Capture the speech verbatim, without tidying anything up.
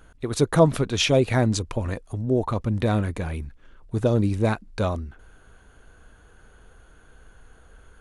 It was a comfort to shake hands upon it and walk up and down again, with only that done.